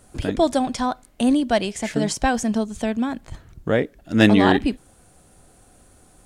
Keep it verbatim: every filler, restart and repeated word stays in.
People thing. Don't tell anybody except True. For their spouse until the third month. Right. And then a you're, lot of people.